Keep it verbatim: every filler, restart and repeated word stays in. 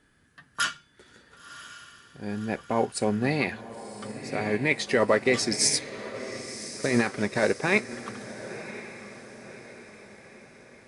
And that bolt's on there. So next job, I guess, is clean up in a coat of paint.